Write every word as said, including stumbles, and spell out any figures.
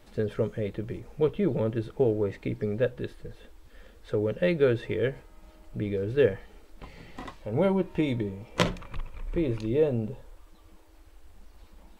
distance from A to B. What you want is always keeping that distance. So when A goes here, B goes there. And where would P be? P is the end.